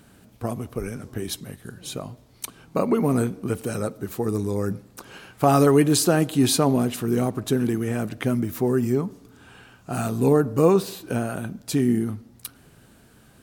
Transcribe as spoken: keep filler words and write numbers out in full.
Probably put in a pacemaker. So, but we want to lift that up before the Lord. Father, we just thank you so much for the opportunity we have to come before you. Uh, Lord, both uh, to